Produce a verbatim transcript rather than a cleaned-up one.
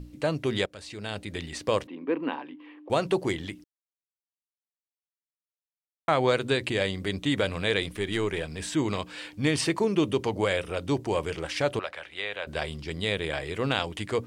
tanto gli appassionati degli sport invernali quanto quelli. Howard, che a inventiva non era inferiore a nessuno, nel secondo dopoguerra, dopo aver lasciato la carriera da ingegnere aeronautico,